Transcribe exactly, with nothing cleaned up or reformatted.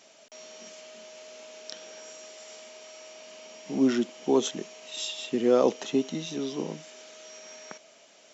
выжить после сериал третий сезон.